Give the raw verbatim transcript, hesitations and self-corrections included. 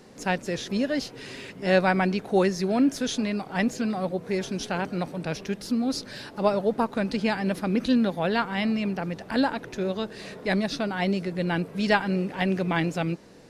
Zeit sehr schwierig, weil man die Kohäsion zwischen den einzelnen europäischen Staaten noch unterstützen muss. Aber Europa könnte hier eine vermittelnde Rolle einnehmen, damit alle Akteure, wir haben ja schon einige genannt, wieder an einen gemeinsamen